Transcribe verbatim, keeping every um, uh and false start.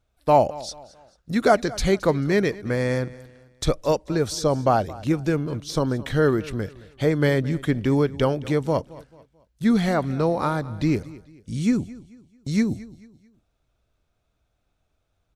thoughts. You got to take a minute, man, to uplift somebody. Give them some encouragement. Hey, man, you can do it. Don't give up. You have no idea. You, you